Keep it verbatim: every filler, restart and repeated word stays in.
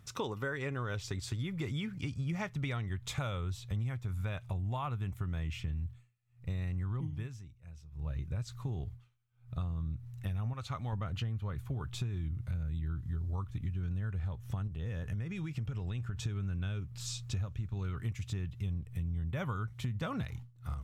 It's cool. Very interesting. So you get you you have to be on your toes, and you have to vet a lot of information, and you're real mm-hmm. busy as of late. That's cool. Um, and I want to talk more about James White Fort too. Uh, your your work that you're doing there to help fund it, and maybe we can put a link or two in the notes to help people who are interested in in your endeavor to donate. Um,